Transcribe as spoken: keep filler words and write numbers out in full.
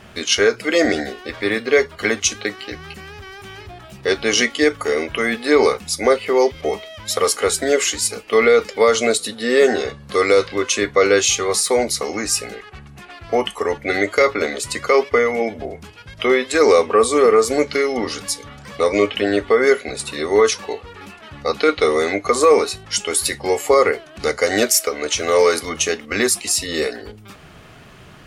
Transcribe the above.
ветшая от времени и передряг клетчатой кепки. Этой же кепкой он то и дело смахивал пот с раскрасневшейся то ли от важности деяния, то ли от лучей палящего солнца лысины. Пот крупными каплями стекал по его лбу, то и дело образуя размытые лужицы на внутренней поверхности его очков. От этого ему казалось, что стекло фары наконец-то начинало излучать блеск и сияние.